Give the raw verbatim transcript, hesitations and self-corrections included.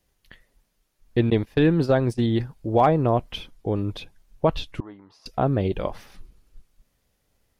In dem Film sang sie "Why Not" und "What Dreams Are Made Of".